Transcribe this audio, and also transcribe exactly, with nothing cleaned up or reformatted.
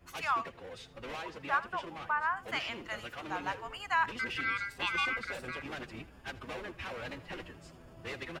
dando un balance entre disfrutar la comida